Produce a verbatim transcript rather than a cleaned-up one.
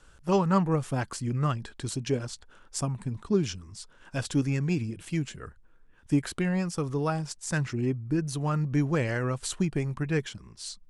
though a number of facts unite to suggest some conclusions as to the immediate future, the experience of the last century bids one beware of sweeping predictions.